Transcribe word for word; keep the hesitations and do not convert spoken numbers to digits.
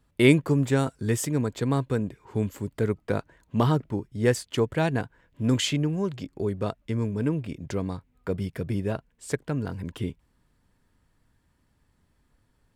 ꯏꯪ ꯀꯨꯝꯖꯥ ꯂꯤꯁꯤꯡ ꯑꯃ ꯆꯃꯥꯄꯟ ꯍꯨꯝꯐꯨ ꯇꯔꯨꯛꯇ ꯃꯍꯥꯛꯄꯨ ꯌꯁ ꯆꯣꯄ꯭ꯔꯥꯅ ꯅꯨꯡꯁꯤ ꯅꯨꯡꯑꯣꯜꯒꯤ ꯑꯣꯏꯕ ꯏꯃꯨꯡ ꯃꯅꯨꯡꯒꯤ ꯗ꯭ꯔꯃꯥ ꯀꯚꯤ ꯀꯚꯤꯗ ꯁꯛꯇꯝ ꯂꯥꯡꯍꯟꯈꯤ꯫